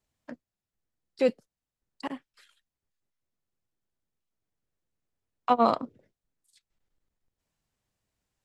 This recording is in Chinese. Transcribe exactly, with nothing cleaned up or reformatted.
就它嗯